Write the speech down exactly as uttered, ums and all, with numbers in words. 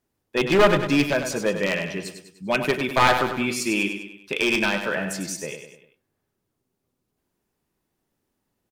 They do have a defensive advantage. It's one fifty-five for B C to eighty-nine for N C State.